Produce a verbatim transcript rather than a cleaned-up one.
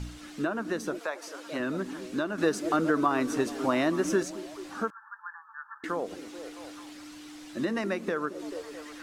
None of this affects him. None of this undermines his plan. This is perfectly within your control. And then they make their